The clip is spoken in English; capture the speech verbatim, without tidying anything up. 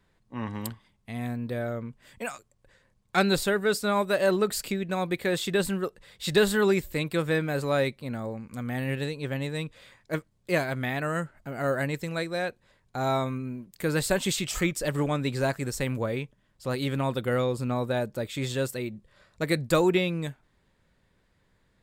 Mm-hmm. And um, you know, on the surface and all that, it looks cute and all because she doesn't re- she doesn't really think of him as like, you know, a man or anything, if anything, uh, yeah, a man or or anything like that. Um, because essentially she treats everyone the, exactly the same way. So like even all the girls and all that, like she's just a like a doting.